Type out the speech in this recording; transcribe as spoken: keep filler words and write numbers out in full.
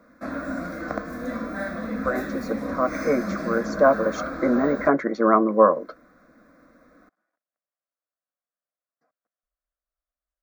Branches of Talk H were established in many countries around the world.